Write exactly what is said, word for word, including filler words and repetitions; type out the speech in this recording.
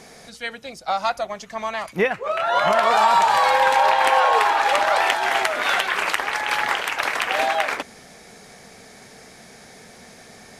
His favorite things. Uh, Hot Dog, why don't you come on out? Yeah. All right, we're Hot Dog.